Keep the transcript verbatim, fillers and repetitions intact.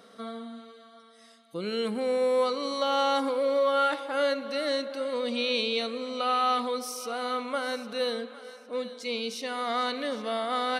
قل هو الله أحد तू ही अल्लाह समद ऊंची शान वाला